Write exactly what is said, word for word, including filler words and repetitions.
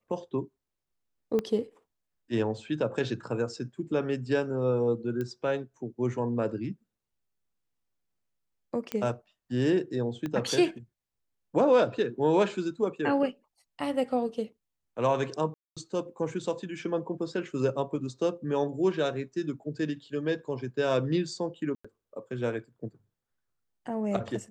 Porto. Ok. Et ensuite, après, j'ai traversé toute la médiane euh, de l'Espagne pour rejoindre Madrid Ok. à pied. Et ensuite, À après, je pied? suis... Ouais, ouais, à pied. Ouais, ouais, je faisais tout à pied. Ah ouais. Ah d'accord, ok. Alors, avec un peu de stop, quand je suis sorti du chemin de Compostelle, je faisais un peu de stop. Mais en gros, j'ai arrêté de compter les kilomètres quand j'étais à mille cent kilomètres. Après, j'ai arrêté de compter. Ah ouais, À après pied. ça